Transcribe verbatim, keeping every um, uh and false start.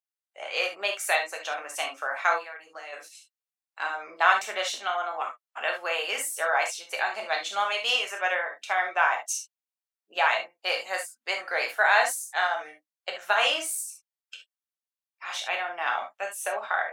it makes sense, like John was saying, for how we already live. Um, non-traditional in a lot of ways, or I should say unconventional maybe is a better term, that, yeah, it has been great for us. Um, advice, gosh, I don't know. That's so hard.